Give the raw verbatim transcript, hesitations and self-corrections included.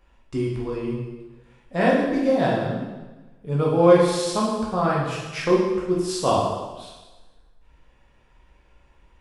deeply, and began, in a voice sometimes choked with sobs,